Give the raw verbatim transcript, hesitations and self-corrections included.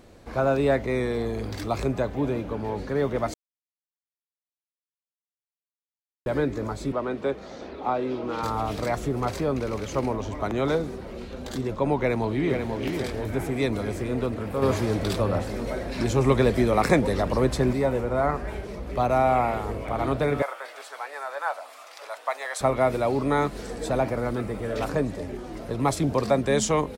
Cada día que la gente acude, y como creo que va a ser obviamente, masivamente, hay una reafirmación de lo que somos los españoles y de cómo queremos vivir. Queremos vivir, es decidiendo, decidiendo entre todos y entre todas. Y eso es lo que le pido a la gente, que aproveche el día de verdad para, para no tener que arrepentirse mañana de nada. Que la España que salga de la urna sea la que realmente quiere la gente. Es más importante eso